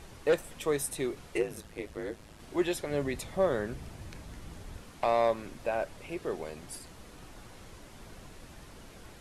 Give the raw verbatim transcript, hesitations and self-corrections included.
if choice two is paper, we're just going to return um, that paper wins.